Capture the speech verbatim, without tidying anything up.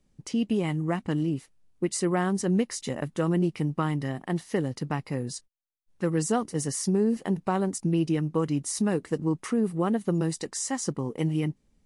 T B N wrapper leaf, which surrounds a mixture of Dominican binder and filler tobaccos. The result is a smooth and balanced medium-bodied smoke that will prove one of the most accessible in the